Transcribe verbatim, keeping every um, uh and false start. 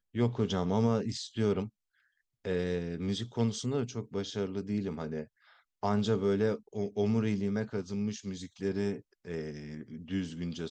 Yok hocam ama istiyorum. Ee, müzik konusunda da çok başarılı değilim hani. Anca böyle o, omuriliğime kazınmış müzikleri e, düzgünce